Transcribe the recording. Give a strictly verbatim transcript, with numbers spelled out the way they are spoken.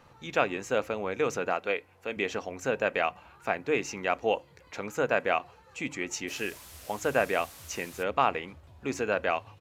依照颜色分为六色大队，分别是红色代表反对性压迫，橙色代表拒绝歧视，黄色代表谴责霸凌，绿色代表